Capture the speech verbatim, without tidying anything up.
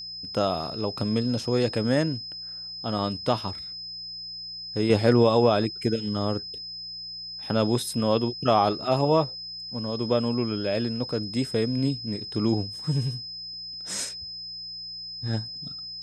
انت لو كملنا شوية كمان انا هنتحر. هي حلوة قوي عليك كده النهاردة. احنا بص نقعدوا بكرة على القهوة، ونقعدوا بقى نقولوا للعيال النكت دي، فاهمني، نقتلوهم.